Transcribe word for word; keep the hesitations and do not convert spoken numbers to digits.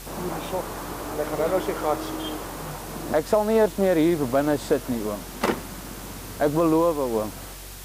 Ek gaan nou sy gas. Ek sal nie eers meer hier binne sit nie, oom. Ek beloof, oom.